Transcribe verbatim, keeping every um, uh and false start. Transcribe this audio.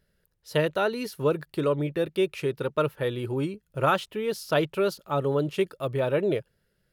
सैंतालीस वर्ग किलोमीटर के क्षेत्र पर फैली हुई राष्ट्रीय साइट्रस आनुवंशिक अभयारण्य